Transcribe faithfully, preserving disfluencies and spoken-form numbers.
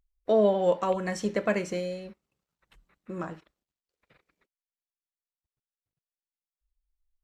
¿O aún así te parece mal?